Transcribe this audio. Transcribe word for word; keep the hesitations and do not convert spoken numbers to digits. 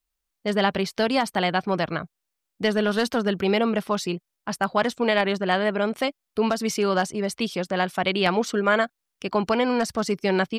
desde la prehistoria hasta la Edad Moderna. Desde los restos del primer hombre fósil hasta ajuares funerarios de la Edad de Bronce, tumbas visigodas y vestigios de la alfarería musulmana que componen una exposición nacida